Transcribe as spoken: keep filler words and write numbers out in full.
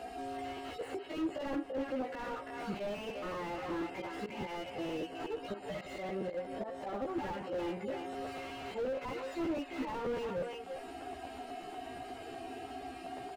things that I'm thinking about today are um, I actually had a discussion with a fellow Muslim. We're actually telling